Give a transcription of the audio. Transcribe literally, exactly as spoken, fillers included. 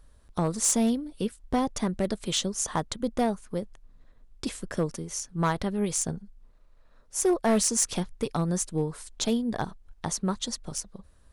All the same, if bad-tempered officials had to be dealt with, difficulties might have arisen. So Ursus kept the honest wolf chained up as much as possible.